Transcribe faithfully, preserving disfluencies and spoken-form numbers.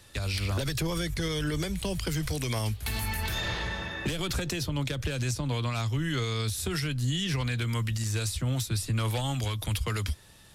La météo avec euh, le même temps prévu pour demain. Les retraités sont donc appelés à descendre dans la rue euh, ce jeudi, journée de mobilisation ce six novembre contre le